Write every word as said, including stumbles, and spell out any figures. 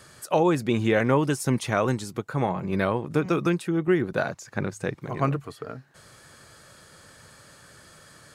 It's always been here. I know there's some challenges, but come on, you know, th th don't you agree with that kind of statement? one hundred percent.